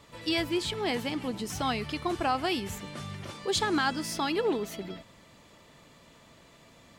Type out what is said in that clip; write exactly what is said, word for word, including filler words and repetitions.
E existe um exemplo de sonho que comprova isso, o chamado sonho lúcido.